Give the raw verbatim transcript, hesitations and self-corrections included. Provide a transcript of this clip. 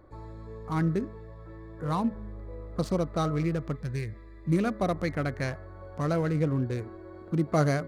ஆண்டு ராம் பிரசுரத்தால் வெளியிடப்பட்டது. நிலப்பரப்பை கடக்க பல வழிகள் உண்டு. குறிப்பாக